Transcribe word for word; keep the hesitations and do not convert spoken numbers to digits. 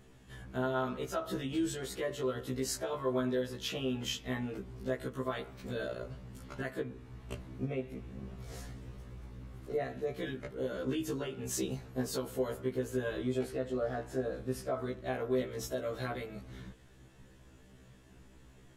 Um, it's up to the user scheduler to discover when there's a change, and that could provide uh, that could make yeah that could uh, lead to latency and so forth, because the user scheduler had to discover it at a whim instead of having